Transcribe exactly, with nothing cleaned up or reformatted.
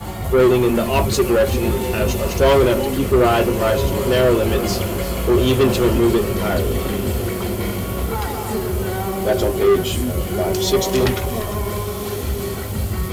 operating in the opposite direction are strong enough to keep the rise of prices with narrow limits, or even to remove it entirely. That's on page five sixty.